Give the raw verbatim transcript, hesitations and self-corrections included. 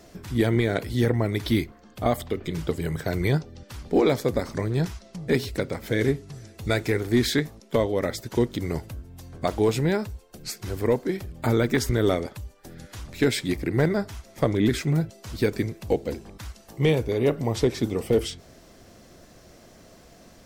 για μια γερμανική αυτοκινητοβιομηχανία που όλα αυτά τα χρόνια έχει καταφέρει να κερδίσει το αγοραστικό κοινό παγκόσμια, στην Ευρώπη αλλά και στην Ελλάδα. Πιο συγκεκριμένα θα μιλήσουμε για την Opel, μια εταιρεία που μας έχει συντροφεύσει